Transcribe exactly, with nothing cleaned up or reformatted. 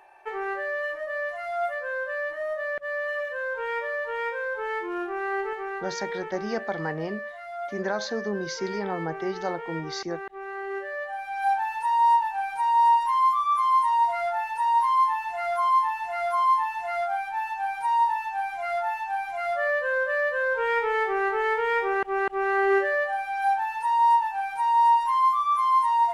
La secretaria permanent tindrà el seu domicili en el mateix de la Comissió.